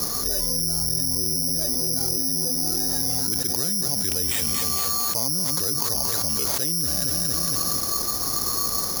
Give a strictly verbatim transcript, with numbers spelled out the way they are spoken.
With the growing population, farmers grow crops on the same land